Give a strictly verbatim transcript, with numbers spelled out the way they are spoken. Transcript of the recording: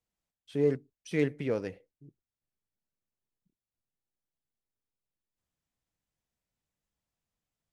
Soy el, soy el pío de.